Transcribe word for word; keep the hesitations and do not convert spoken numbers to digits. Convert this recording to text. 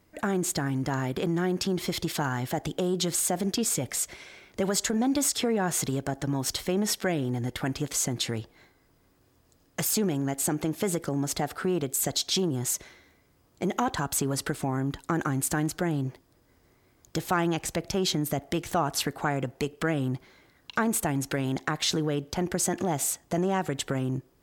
Einstein died in nineteen fifty-five at the age of seventy-six. There was tremendous curiosity about the most famous brain in the twentieth century. Assuming that something physical must have created such genius, an autopsy was performed on Einstein's brain. Defying expectations that big thoughts required a big brain, Einstein's brain actually weighed ten percent less than the average brain.